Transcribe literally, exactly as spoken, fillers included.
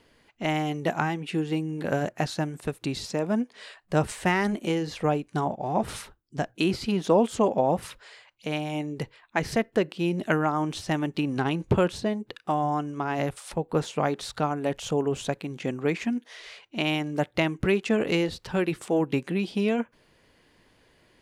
and I'm using uh, S M fifty-seven. The fan is right now off. The A C is also off, and I set the gain around seventy-nine percent on my Focusrite Scarlett Solo second generation, and the temperature is thirty-four degree here.